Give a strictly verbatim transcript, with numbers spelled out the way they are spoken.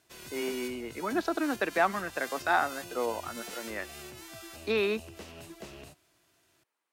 Y, y bueno, nosotros nos terpeamos nuestra cosa a nuestro, a nuestro nivel. Y